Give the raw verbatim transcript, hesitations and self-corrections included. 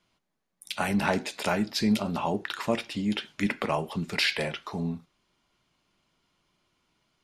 Einheit dreizehn an Hauptquartier, wir brauchen Verstärkung.